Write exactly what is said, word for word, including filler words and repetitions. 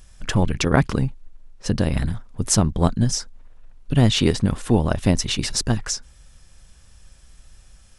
"I told her directly," said Diana, with some bluntness, "but as she is no fool, I fancy she suspects."